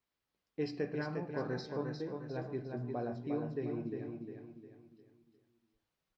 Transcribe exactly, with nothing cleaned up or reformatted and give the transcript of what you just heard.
Este tramo corresponde a la circunvalación de Iria.